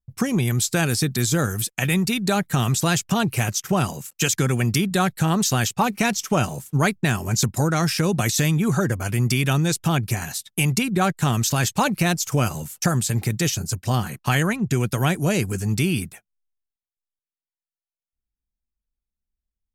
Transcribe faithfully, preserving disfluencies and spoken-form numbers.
premium status it deserves at Indeed.com slash Podcats twelve. Just go to Indeed.com slash Podcats twelve right now and support our show by saying you heard about Indeed on this podcast. Indeed.com slash Podcats twelve. Terms and conditions apply. Hiring? Do it the right way with Indeed.